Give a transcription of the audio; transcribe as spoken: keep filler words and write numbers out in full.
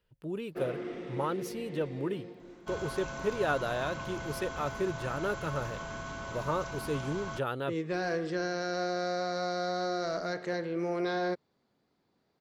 पूरी कर, मानसी जब मुड़ी, तो उसे फिर याद आया कि उसे आखिर जाना कहाँ है, वहाँ उसे यूं जाना